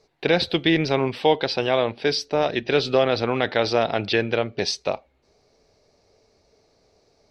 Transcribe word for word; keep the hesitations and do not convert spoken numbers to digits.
Tres tupins en un foc assenyalen festa i tres dones en una casa engendren pesta.